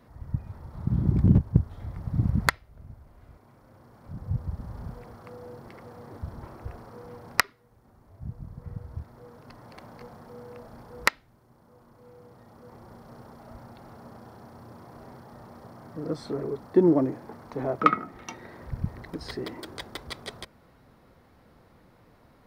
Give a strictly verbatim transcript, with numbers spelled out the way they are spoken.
This I didn't want it to happen. Let's see.